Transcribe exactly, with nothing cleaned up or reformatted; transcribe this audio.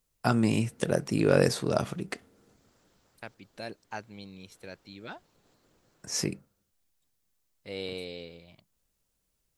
administrativa de Sudáfrica. Capital administrativa. Sí. Eh,